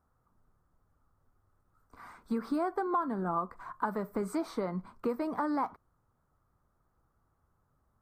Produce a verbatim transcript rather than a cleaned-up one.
You hear the monologue of a physician giving a lecture.